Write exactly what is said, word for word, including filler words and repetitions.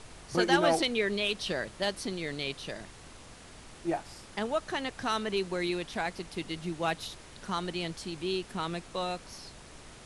So but, that was know, in your nature. That's in your nature. Yes. And what kind of comedy were you attracted to? Did you watch comedy on T V, comic books?